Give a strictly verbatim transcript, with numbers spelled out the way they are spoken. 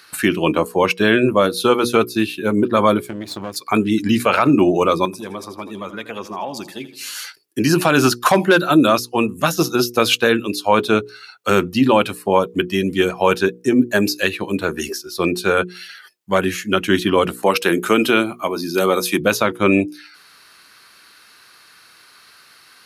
viel drunter vorstellen, weil Service hört sich äh, mittlerweile für mich sowas an wie Lieferando oder sonst irgendwas, dass man irgendwas Leckeres nach Hause kriegt. In diesem Fall ist es komplett anders und was es ist, das stellen uns heute äh, die Leute vor, mit denen wir heute im Ems-Echo unterwegs sind. Und äh, weil ich natürlich die Leute vorstellen könnte, aber sie selber das viel besser können,